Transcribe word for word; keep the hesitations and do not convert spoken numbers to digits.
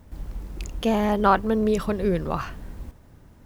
แกน็อตมันมีคนอื่นว่ะ